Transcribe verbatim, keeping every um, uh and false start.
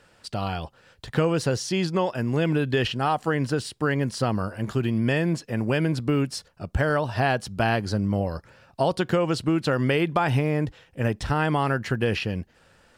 style. Tecovas has seasonal and limited edition offerings this spring and summer, including men's and women's boots, apparel, hats, bags, and more. All Tecovas boots are made by hand in a time-honored tradition.